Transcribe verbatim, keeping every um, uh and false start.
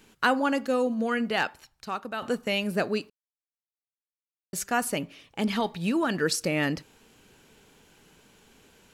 I want to go more in depth, talk about the things that we are discussing and help you understand